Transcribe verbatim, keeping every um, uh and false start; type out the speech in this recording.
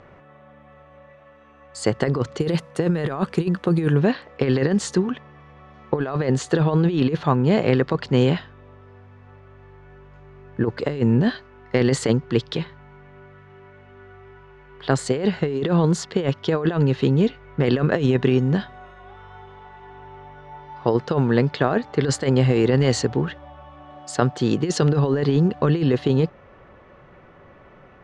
Sett deg godt til rette med rak rygg på gulvet eller en stol, og la venstre hånd hvile i fanget eller på kneet. Lukk øynene eller senk blikket. Plasser høyre hånds peke- og langefinger mellom øyebrynene. Hold tommelen klar til å stenge høyre nesebor, samtidig som du holder ring og lillefinger